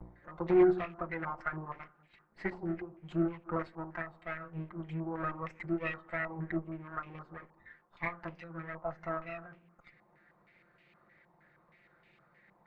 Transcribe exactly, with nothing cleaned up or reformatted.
तो भी यहाँ सॉल्व करने में आसानी होगा। Six into zero plus one का square into zero minus three का square into zero minus one, solve करते हुए हमारे पास क्या आ गया ना